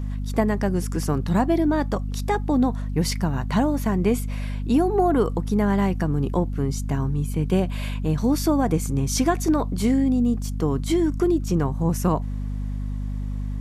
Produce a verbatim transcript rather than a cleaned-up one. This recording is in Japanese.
北中城村トラベルマート北ポの吉川太郎さんです。イオンモール沖縄ライカムにオープンしたお店で、えー、放送はですねしがつのじゅうににちとじゅうくにちの放送。